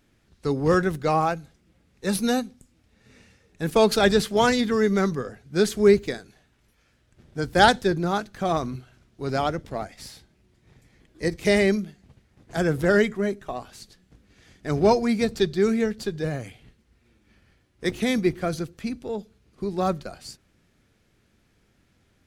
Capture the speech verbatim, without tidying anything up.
The Word of God, isn't it? And folks, I just want you to remember this weekend that that did not come without a price. It came at a very great cost. And what we get to do here today, it came because of people who loved us.